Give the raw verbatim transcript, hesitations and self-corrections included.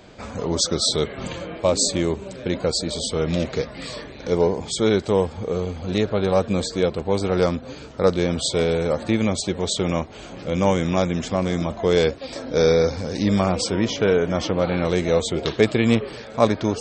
Uskrs, pasiju, prikaz Isusove muke. Evo, sve je to e, lijepa djelatnost i ja to pozdravljam. Radujem se aktivnosti, posebno e, novim mladim članovima koje e, ima sve više naša Marina Legija, osobito u Petrinji, ali tu